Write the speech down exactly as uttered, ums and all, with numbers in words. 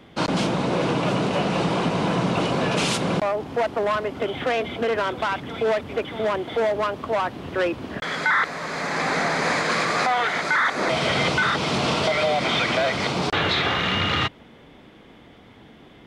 Fourth alarm has been transmitted on box four six one four one Clark Street.